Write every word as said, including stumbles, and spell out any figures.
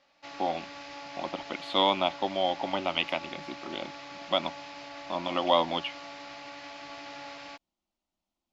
con otras personas, cómo, cómo es la mecánica en sí, porque, bueno, no, no lo he jugado mucho.